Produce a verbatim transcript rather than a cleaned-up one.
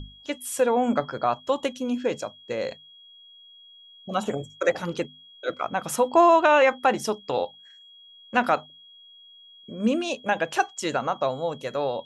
結する音楽が圧倒的に増えちゃって、話がそこで完結するか、なんかそこがやっぱりちょっと、なんか耳、なんかキャッチーだなとは思うけど、